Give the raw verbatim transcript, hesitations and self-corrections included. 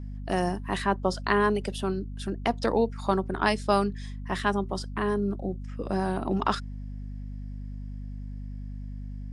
Uh, hij gaat pas aan. Ik heb zo'n, zo'n app erop, gewoon op een iPhone. Hij gaat dan pas aan op uh, om acht